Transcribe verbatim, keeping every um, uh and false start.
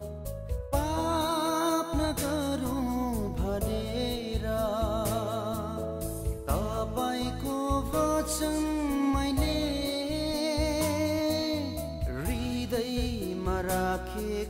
पाप नगरौँ भनेर तपाईको वचन मैले हृदयमा राखेको